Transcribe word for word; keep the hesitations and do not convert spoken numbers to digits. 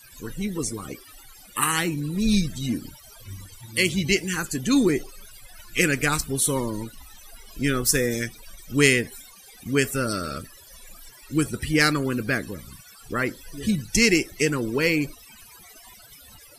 where he was like, I need you. And he didn't have to do it in a gospel song, you know what I'm saying, with with uh with the piano in the background, right? Yeah. He did it in a way